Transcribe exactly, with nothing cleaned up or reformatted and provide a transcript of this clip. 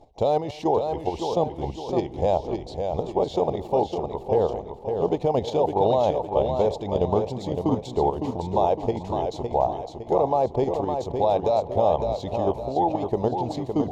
Time is short Time before is short something before big happens, and that's why so many folks are preparing. They're becoming self-reliant by investing in emergency food storage from My Patriot Supply. Go to my patriot supply dot com and secure four-week emergency food